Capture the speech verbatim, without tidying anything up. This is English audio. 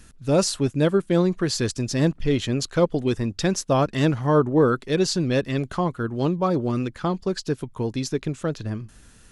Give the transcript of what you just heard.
Thus, with never-failing persistence and patience coupled with intense thought and hard work, Edison met and conquered one by one the complex difficulties that confronted him.